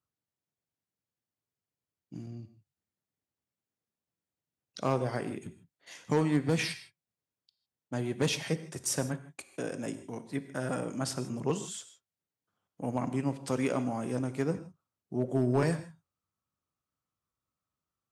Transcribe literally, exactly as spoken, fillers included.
إمم. آه، ده حقيقي. هو ما بيبقاش ما بيبقاش حتّة سمك آآ ني، هو بيبقى مثلًا رُز وهُم عاملينه بطريقة معيّنة كده وجوّاه